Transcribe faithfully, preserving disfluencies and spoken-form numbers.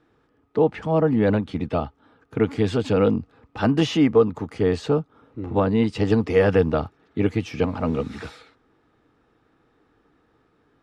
또 평화를 위하는 길이다. 그렇게 해서 저는 반드시 이번 국회에서 음. 법안이 제정돼야 된다. 이렇게 주장하는 겁니다.